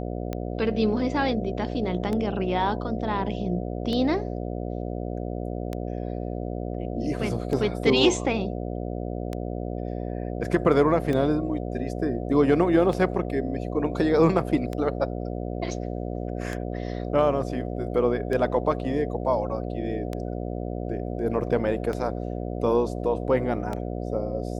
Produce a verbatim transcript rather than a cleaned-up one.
Perdimos esa bendita final tan guerreada contra Argentina. Y fue, fue triste. Es que perder una final es muy triste. Digo, yo no, yo no sé porque México nunca ha llegado a una final, ¿verdad? No, no, sí, pero de, de la Copa aquí, de Copa Oro, aquí de, de, de Norteamérica, o sea, todos, todos pueden ganar. O sea,